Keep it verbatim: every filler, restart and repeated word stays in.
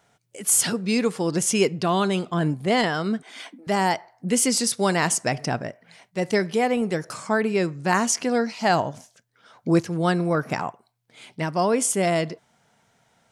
it's so beautiful to see it dawning on them that this is just one aspect of it, that they're getting their cardiovascular health with one workout. Now, I've always said